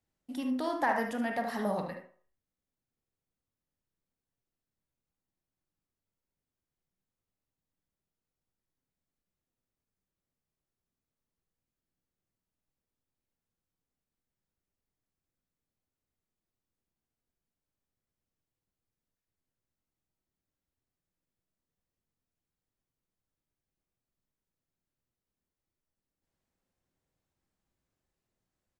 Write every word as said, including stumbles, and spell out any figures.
কিন্তু তাদের জন্য এটা ভালো হবে।